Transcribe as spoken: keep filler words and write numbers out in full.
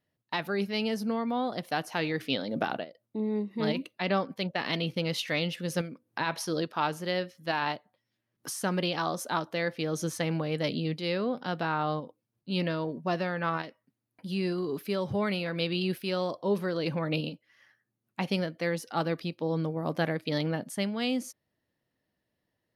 everything is normal if that's how you're feeling about it. Mm-hmm. Like, I don't think that anything is strange because I'm absolutely positive that somebody else out there feels the same way that you do about, you know, whether or not you feel horny or maybe you feel overly horny. I think that there's other people in the world that are feeling that same ways.